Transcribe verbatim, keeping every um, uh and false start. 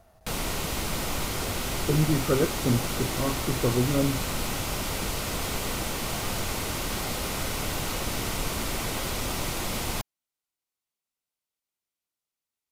Um die Verletzungsgefahr zu verringern,